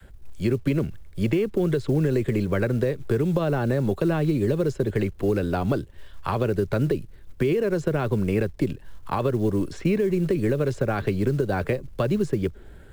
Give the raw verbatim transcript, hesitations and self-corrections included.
இருப்பினும் இதே போன்ற சூழ்நிலைகளில் வளர்ந்த பெரும்பாலான முகலாய இளவரசர்களைப் போலல்லாமல் அவரது தந்தை பேரரசராகும் நேரத்தில் அவர் ஒரு சீரழிந்த இளவரசராக இருந்ததாக பதிவு செய்ய